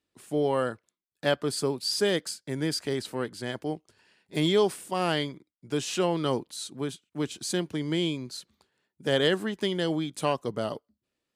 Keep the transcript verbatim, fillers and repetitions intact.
for episode six, in this case, for example, and you'll find the show notes, which which simply means that everything that we talk about